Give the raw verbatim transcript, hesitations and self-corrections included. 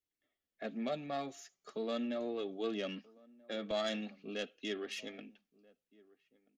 At Monmouth, Colonel William Irvine led the regiment.